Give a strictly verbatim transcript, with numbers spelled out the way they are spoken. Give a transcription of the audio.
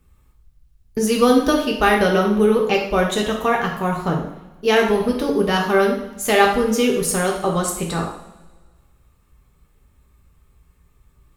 জীৱন্ত শিপাৰ দলংবোৰো এক পৰ্যটকৰ আকৰ্ষণ, ইয়াৰ বহুতো উদাহৰণ চেৰাপুঞ্জীৰ ওচৰত অৱস্থিত।